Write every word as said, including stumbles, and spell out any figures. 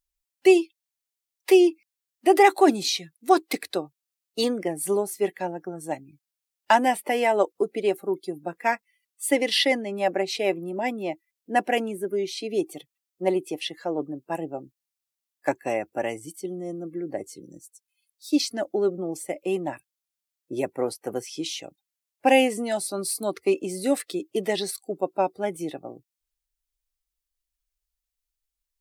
Ты, ты, да драконище, вот ты кто! Инга зло сверкала глазами. Она стояла, уперев руки в бока, совершенно не обращая внимания на пронизывающий ветер, налетевший холодным порывом. Какая поразительная наблюдательность! Хищно улыбнулся Эйнар. Я просто восхищен. Произнес он с ноткой издевки и даже скупо поаплодировал.